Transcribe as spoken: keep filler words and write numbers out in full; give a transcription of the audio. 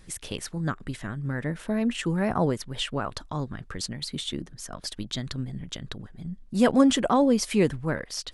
This case will not be found murder, for I am sure I always wish well to all my prisoners who shew themselves to be gentlemen or gentlewomen. Yet one should always fear the worst.